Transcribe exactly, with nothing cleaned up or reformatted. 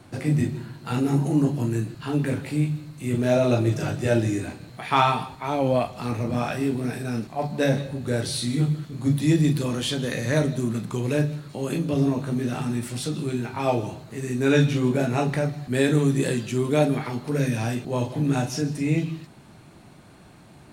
kadib aanan u noqonin hangarkii iyo meelo la mid ah haddii la yiraahdo waxaa caawa aan rabaa iyaguna inaan cod dheer ku gaarsiiyo guddiyadii doorashada ee heer dowlad goboleed oo in badan oo ka mid ah aanay fursad u helin caawa inay nala joogaan halkan meelahoodii ay joogaan waxaan ku leeyahay waa ku mahadsantihiin